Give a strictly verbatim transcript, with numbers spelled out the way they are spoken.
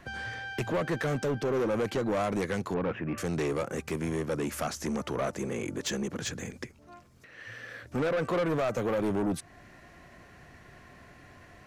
e qualche cantautore della vecchia guardia che ancora si difendeva e che viveva dei fasti maturati nei decenni precedenti. Non era ancora arrivata quella rivoluzione